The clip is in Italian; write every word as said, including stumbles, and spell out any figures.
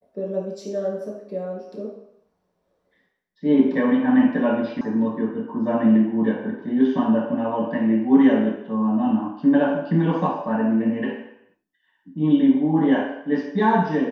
per la vicinanza più che altro. Sì, che è unicamente la vicinanza è il motivo per cui vanno in Liguria, perché io sono andato una volta in Liguria e ho detto no, no, chi me, la- chi me lo fa fare di venire in Liguria? Le spiagge